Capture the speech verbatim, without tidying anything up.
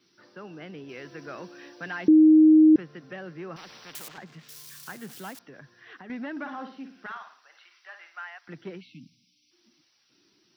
So many years ago, when I was at Bellevue Hospital, I just, I disliked her. I remember how she frowned when she studied my application.